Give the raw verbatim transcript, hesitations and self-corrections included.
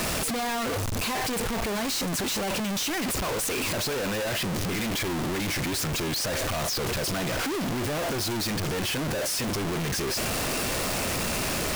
now captive populations, which are like an insurance policy. Absolutely, and they're actually beginning to reintroduce them to safe parts of Tasmania. Mm. Without the zoo's intervention, that simply wouldn't exist.